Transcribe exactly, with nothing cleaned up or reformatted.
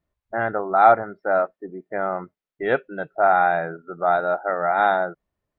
and allowed himself to become hypnotized by the horizon.